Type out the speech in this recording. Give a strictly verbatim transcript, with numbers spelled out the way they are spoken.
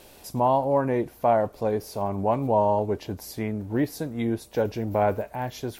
Small ornate fireplace on one wall which had seen recent use judging by the ashes